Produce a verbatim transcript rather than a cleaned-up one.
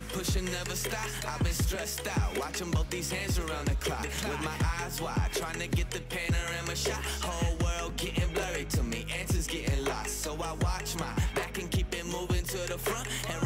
Pushing never stop, I've been stressed out, watching both these hands around the clock, with my eyes wide, trying to get the panorama shot. Whole world getting blurry to me, answers getting lost, so I watch my back and keep it moving to the front and